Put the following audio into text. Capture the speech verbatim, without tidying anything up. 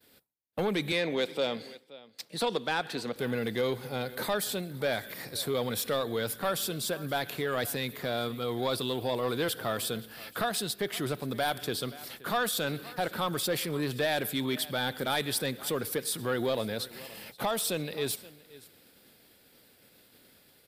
I want to begin with, um, you saw the baptism up there a minute ago. Uh, Carson Beck is who I want to start with. Carson sitting back here, I think, uh, was a little while earlier. There's Carson. Carson's picture was up on the baptism. Carson had a conversation with his dad a few weeks back that I just think sort of fits very well in this. Carson is